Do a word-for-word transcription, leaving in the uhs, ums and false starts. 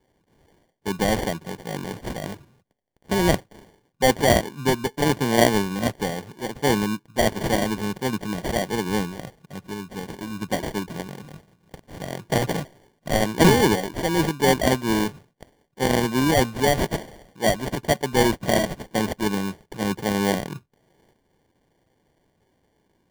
the death sentence there, yesterday. I don't know. But uh, the, the only thing that I was left there, that's saying the best of everything according to myself, it was really nice. It was uh, it was the best food I've ever done. So, okay. Um, and anyway, Sundays are good, I agree. And we are just, yeah, just a couple days past Thanksgiving twenty twenty-one.